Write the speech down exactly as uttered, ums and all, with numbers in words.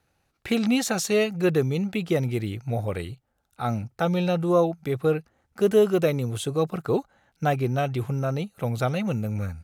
फिल्डनि सासे गोदोमिन बिगियानगिरि महरै, आं तामिलनाडुआव बेफोर गोदो-गोदायनि मुसुखाफोरखौ नागिरना दिहुननानै रंजानाय मोनदोंमोन।